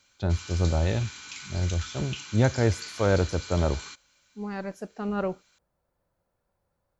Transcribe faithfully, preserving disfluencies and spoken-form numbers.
często zadaję gościom. Jaka jest Twoja recepta na ruch? Moja recepta na ruch.